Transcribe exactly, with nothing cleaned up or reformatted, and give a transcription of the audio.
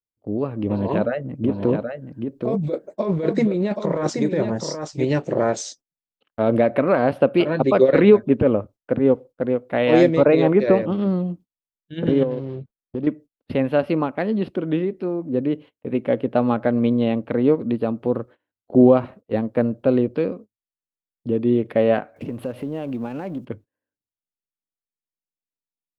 Kuah gimana Oh, caranya, gimana gitu. caranya, gitu. Oh, ber oh Oh, berarti ber minyak oh keras berarti gitu ya, minyak Mas? keras gitu. Minyak keras. Eee, nggak keras, tapi Karena apa, digoreng kriuk kan? gitu loh, kriuk kriuk Oh iya, kayak minyak gorengan kriuk, ya gitu, ya. mhm, kriuk. Mmm. Jadi sensasi makannya justru di situ. Jadi ketika kita makan mie-nya yang kriuk dicampur kuah yang kental itu, jadi kayak sensasinya gimana gitu.